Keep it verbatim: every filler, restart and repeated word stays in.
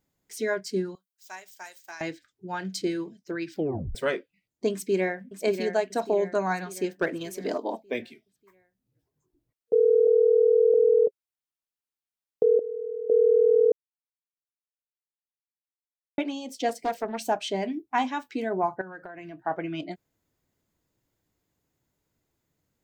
six zero two, five five five, one two three four. That's right. Thanks, Peter. Thanks, if Peter. You'd like Thanks, to hold Peter. the line, I'll Peter. see if Brittany Thanks, is available. Thank you. Brittany, it's Jessica from reception. I have Peter Walker regarding a property maintenance.